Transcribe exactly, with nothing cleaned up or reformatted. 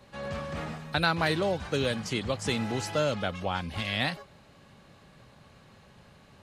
อนามัยโลกเตือนฉีดวัคซีนบูสเตอร์แบบหว่านแห